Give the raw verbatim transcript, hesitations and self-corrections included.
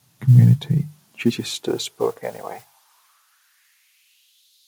communicate. She just uh, spoke anyway.